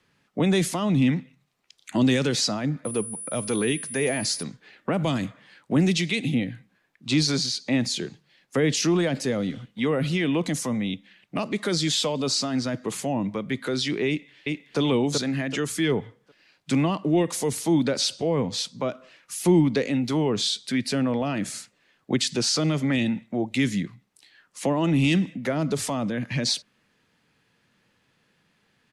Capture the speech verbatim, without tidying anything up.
When they found him on the other side of the, of the lake, they asked him, "Rabbi, when did you get here?" Jesus answered, "Very truly I tell you, you are here looking for me, not because you saw the signs I performed, but because you ate, ate the loaves and had your fill. Do not work for food that spoils, but food that endures to eternal life, which the Son of Man will give you. For on him God the Father has